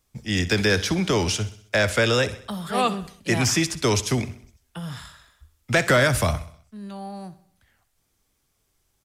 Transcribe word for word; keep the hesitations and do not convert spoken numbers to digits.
i den der tundåse er faldet af. Oh, oh. Det er ja. den sidste dåse tun. Oh. Hvad gør jeg, far? No.